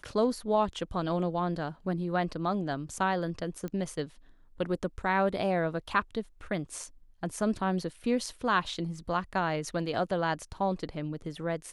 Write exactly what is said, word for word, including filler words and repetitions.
close watch upon Onawandah when he went among them, silent and submissive, but with the proud air of a captive prince, and sometimes a fierce flash in his black eyes when the other lads taunted him with his red